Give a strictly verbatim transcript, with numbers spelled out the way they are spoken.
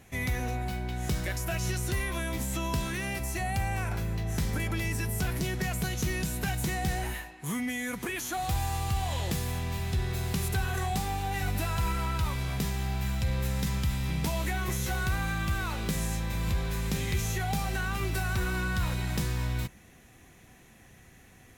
Как стать счастливым в суете, приблизиться к небесной чистоте. В мир пришел второй Адам, Богом шанс еще нам дан.